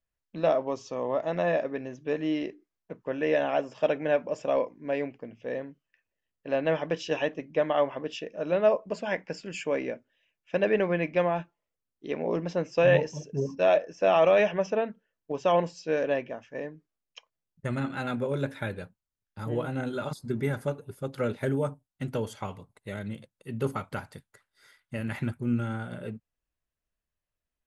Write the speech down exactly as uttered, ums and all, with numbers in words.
لا بص، هو انا بالنسبه لي الكليه انا عايز اتخرج منها باسرع ما يمكن، فاهم؟ لان انا ما حبيتش حياه الجامعه وما حبيتش، لان انا بص واحد كسول شويه. فانا بيني وبين الجامعه يعني اقول مثلا ساعه هو هو ساعه ساعة رايح مثلا وساعه ونص راجع، فاهم؟ تمام، انا بقول لك حاجه. هو مم. انا اللي اقصد بيها فت- الفتره الحلوه انت واصحابك، يعني الدفعه بتاعتك. يعني احنا كنا